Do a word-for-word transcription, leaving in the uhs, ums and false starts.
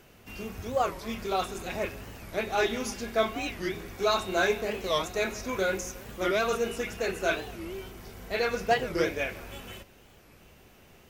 Two, two or three classes ahead. And I used to compete with class ninth and class tenth students when I was in sixth and seventh. And I was better than them.